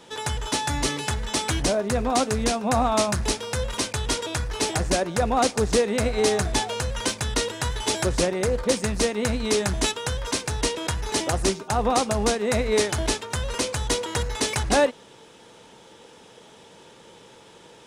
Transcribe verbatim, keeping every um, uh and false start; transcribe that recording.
يما يما أزار يما كسري كسري خزم زري تصيج أبا موري